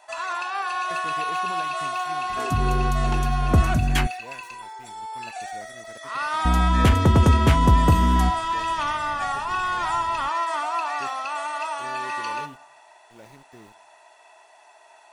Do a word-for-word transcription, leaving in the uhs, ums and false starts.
Es porque es como la intención que se hace más bien, no con la que se hace necesariamente. La gente